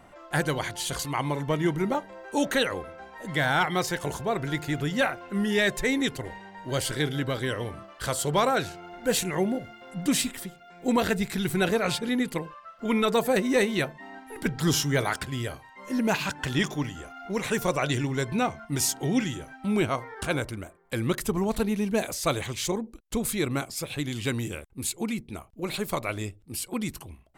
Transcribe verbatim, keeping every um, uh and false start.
هذا واحد الشخص معمر البانيو بالماء وكيعوم، كاع ما سيق الخبر باللي كيضيع مئتين لتر. واش غير اللي باغي يعوم خاصو باراج باش نعومو؟ الدوش يكفي وما غادي يكلفنا غير عشرين لتر. والنظافه هي هي، نبدلوا شويه العقليه. الماء حق ليك وليا، والحفاظ عليه لولادنا مسؤوليه. امها قناه الماء، المكتب الوطني للماء الصالح للشرب، توفير ماء صحي للجميع مسؤوليتنا، والحفاظ عليه مسؤوليتكم.